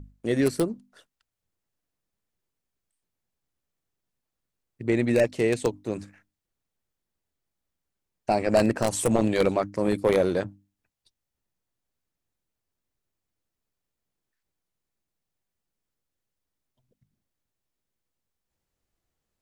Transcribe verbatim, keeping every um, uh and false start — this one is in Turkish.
Ne diyorsun? Beni bir daha K'ye soktun. Kanka ben de Kastamonu diyorum. Aklıma ilk o geldi.